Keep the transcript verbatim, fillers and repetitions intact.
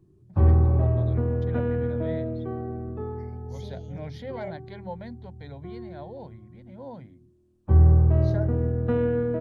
como cuando lo escuché la primera vez. O sí. sea, nos llevan a aquel momento, pero viene a hoy, viene hoy. Yo...